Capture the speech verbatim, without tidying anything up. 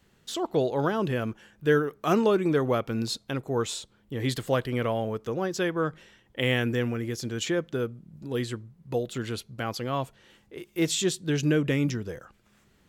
circle around him. They're unloading their weapons, and of course, you know, he's deflecting it all with the lightsaber. And then when he gets into the ship, the laser bolts are just bouncing off. It's just, there's no danger there.